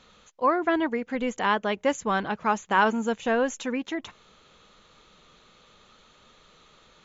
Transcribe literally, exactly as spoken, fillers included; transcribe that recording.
Or run a reproduced ad like this one across thousands of shows to reach your target.